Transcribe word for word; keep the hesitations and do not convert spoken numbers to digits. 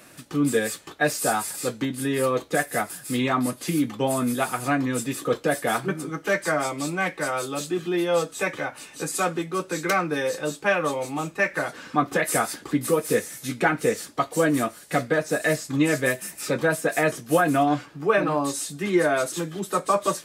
¿Dónde está la biblioteca? Mi amo T-Bone, la radio discoteca. Discoteca, maneca, la biblioteca. Esa bigote grande, el perro, manteca. Manteca, bigote, gigante, pequeño. Cabeza es nieve, cerveza es bueno. Buenos días, me gusta papas